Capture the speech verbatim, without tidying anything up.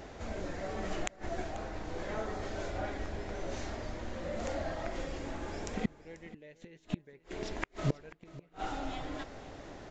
Less है इसकी back border के लिए।